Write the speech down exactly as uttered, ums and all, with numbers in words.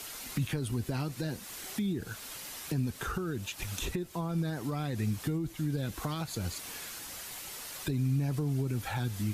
Because without that fear and the courage to get on that ride and go through that process, they never would have had the